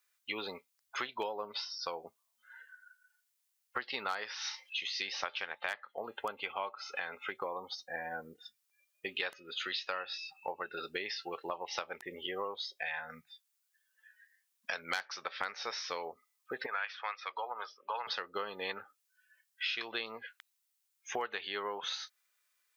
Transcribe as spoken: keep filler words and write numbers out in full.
using three golems, so pretty nice to see such an attack. Only twenty hogs and three golems, and it gets the three stars over this base with level seventeen heroes and and max defenses, so pretty nice one. So golems, golems are going in, shielding for the heroes,